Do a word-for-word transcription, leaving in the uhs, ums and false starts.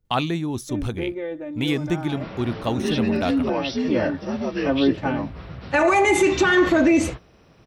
അല്ലയോ സുഭഗേ, നീ എന്തെങ്കിലും ഒരു കൗശലമുണ്ടാക്കണം.